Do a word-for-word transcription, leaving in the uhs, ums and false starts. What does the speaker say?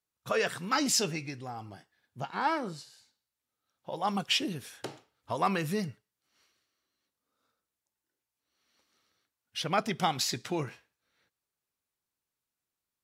koyach meise vigid lama. Va'az, ha'olam makshiv, ha'olam mevin. שמעתי פעם סיפור